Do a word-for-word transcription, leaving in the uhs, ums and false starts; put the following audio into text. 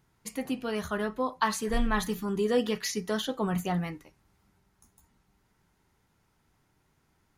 Este tipo de joropo ha sido el más difundido y exitoso comercialmente.